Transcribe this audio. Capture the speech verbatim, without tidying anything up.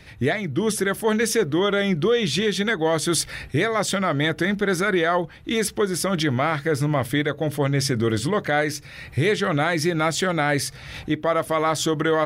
E a indústria fornecedora em dois dias de negócios, relacionamento empresarial e exposição de marcas numa feira com fornecedores locais, regionais e nacionais. E para falar sobre o